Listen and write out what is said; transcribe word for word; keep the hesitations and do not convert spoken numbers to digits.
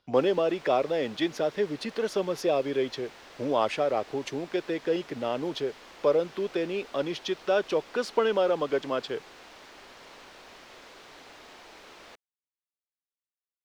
મને મારી કારના એન્જિન સાથે વિચિત્ર સમસ્યા આવી રહી છે. હું આશા રાખું છું કે તે કંઈક નાનું છે, પરંતુ તેની અનિશ્ચિતતા ચોક્કસપણે મારા મગજમાં છે.